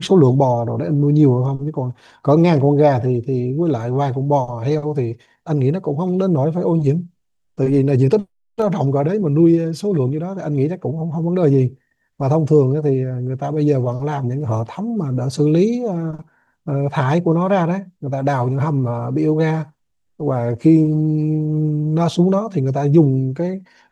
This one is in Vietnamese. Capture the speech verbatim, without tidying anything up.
số lượng bò rồi để anh nuôi nhiều không, chứ còn có ngàn con gà thì thì với lại vài con bò heo thì anh nghĩ nó cũng không đến nỗi phải ô nhiễm, tại vì là diện tích nó rộng cỡ đấy mà nuôi số lượng như đó thì anh nghĩ chắc cũng không không vấn đề gì. Và thông thường á thì người ta bây giờ vẫn làm những hệ thống mà để xử lý ờ, ờ, thải của nó ra đấy, người ta đào những hầm uh, bioga, và khi nó xuống đó thì người ta dùng cái